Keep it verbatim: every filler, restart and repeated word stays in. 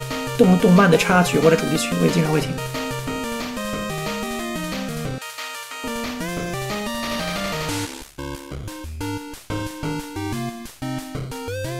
动不动慢的插曲或者主题曲，我也经常会听。